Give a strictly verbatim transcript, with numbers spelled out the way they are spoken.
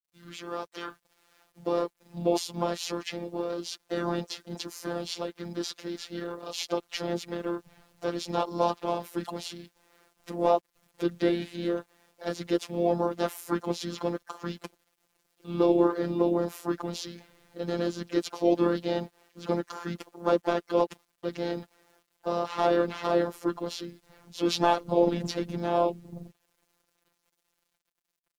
user out there. But most of my searching was errant interference, like in this case here, a stuck transmitter that is not locked on frequency. Throughout the day here, as it gets warmer, that frequency is going to creep lower and lower in frequency. And then as it gets colder again, it's going to creep right back up again, uh, higher and higher in frequency. So it's not only taking out